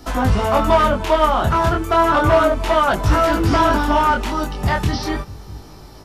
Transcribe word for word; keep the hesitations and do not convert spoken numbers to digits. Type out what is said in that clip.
I'm on a fun, I'm on a fun, just a fun hard look at the shit.